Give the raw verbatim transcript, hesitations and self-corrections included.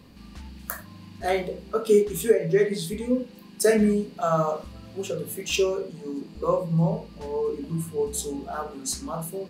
And okay, if you enjoyed this video, tell me uh, which of the feature you love more or you look forward to have on your smartphone.